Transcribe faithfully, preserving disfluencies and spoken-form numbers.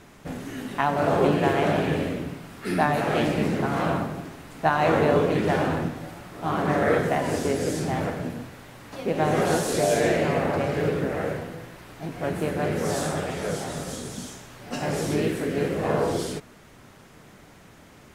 Hallowed be thy name. Thy kingdom come, thy will be done, on earth as it is in heaven. Give us this day our daily bread, and forgive us our trespasses, as we forgive those